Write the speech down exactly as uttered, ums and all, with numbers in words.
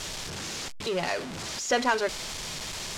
you know, sometimes our